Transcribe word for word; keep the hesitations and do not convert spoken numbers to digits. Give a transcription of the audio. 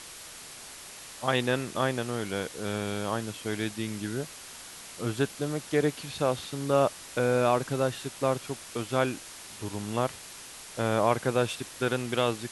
Aynen, aynen öyle. Eee, aynı söylediğin gibi. Özetlemek gerekirse aslında eee, arkadaşlıklar çok özel durumlar. Eee, arkadaşlıkların birazcık